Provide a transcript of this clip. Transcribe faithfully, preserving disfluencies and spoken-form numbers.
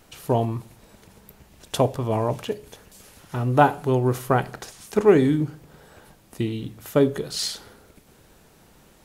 from the top of our object, and that will refract through the focus